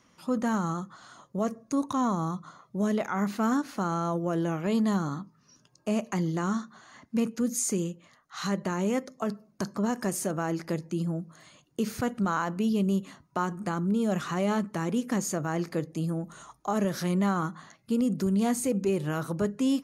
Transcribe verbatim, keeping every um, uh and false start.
Huda वत्तुका वल अफ़ाफ़ा वल गिना। ए अल्लाह, मैं तुझसे हदायत और तकवा का सवाल करती हूँ, इफ़्फ़त माबी यानी पाकदामनी और हयादारी का सवाल करती हूँ, और गिना यानी दुनिया से बेरग़बती